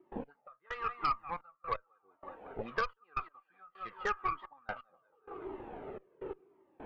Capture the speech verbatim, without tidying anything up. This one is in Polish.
Wystawiając nad wodę płetwy, widocznie rozkoszując się ciepłym słonecznym.